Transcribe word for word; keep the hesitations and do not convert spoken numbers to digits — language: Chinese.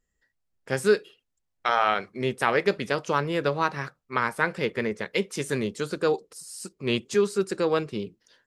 可是，呃，你找一个比较专业的话，他马上可以跟你讲，哎，其实你就是个是，你就是这个问题，